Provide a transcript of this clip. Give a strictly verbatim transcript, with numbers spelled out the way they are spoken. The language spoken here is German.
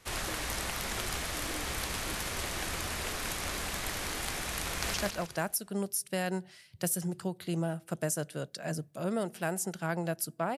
Stadt auch dazu genutzt werden, dass das Mikroklima verbessert wird. Also Bäume und Pflanzen tragen dazu bei,